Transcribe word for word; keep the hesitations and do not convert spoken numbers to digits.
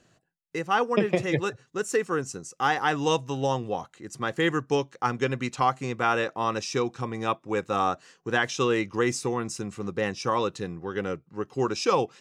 if I wanted to take, let, let's say, for instance, I, I love The Long Walk. It's my favorite book. I'm going to be talking about it on a show coming up with uh with actually Grace Sorensen from the band Charlatan. We're going to record a show.